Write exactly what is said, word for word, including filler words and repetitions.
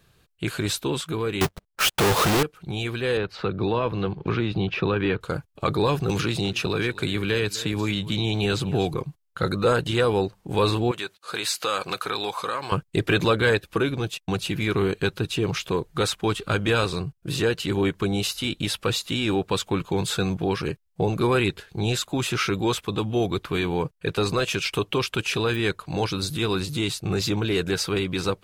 И Христос говорит, что хлеб не является главным в жизни человека, а главным в жизни человека является его единение с Богом. Когда дьявол возводит Христа на крыло храма и предлагает прыгнуть, мотивируя это тем, что Господь обязан взять его и понести, и спасти его, поскольку он Сын Божий, он говорит: «Не искусишь и Господа Бога твоего». Это значит, что то, что человек может сделать здесь, на земле, для своей безопасности,